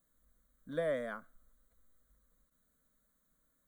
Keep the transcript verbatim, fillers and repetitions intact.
Lea